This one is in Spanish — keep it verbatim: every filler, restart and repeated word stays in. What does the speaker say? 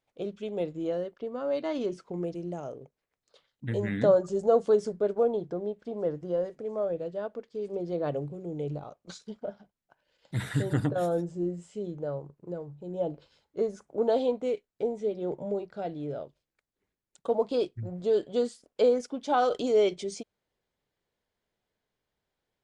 el primer día de primavera y es comer helado. Ujú. Entonces no fue súper bonito mi primer día de primavera ya porque me llegaron con un helado. Entonces, sí, no, no, genial. Es una gente en serio muy cálida. Como que yo, yo s- he escuchado y de hecho sí